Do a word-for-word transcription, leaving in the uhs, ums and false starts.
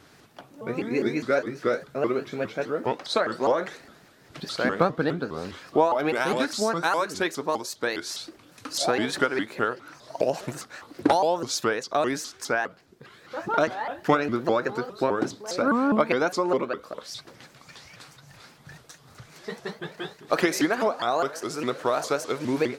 He's got, he's got a little bit too much headroom. Oh, sorry, vlog. Just keep bumping into them. Well, I mean, Alex, one, Alex takes up all the space. So you just gotta be careful. All, all the space. Always sad. Like, pointing the vlog at the floor is sad. Okay, that's a little bit close. Okay, so you know how Alex is in the process of moving